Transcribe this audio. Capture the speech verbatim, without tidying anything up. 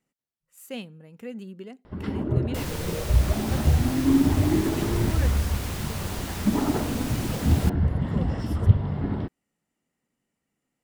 Sembra incredibile che nel duemilaventi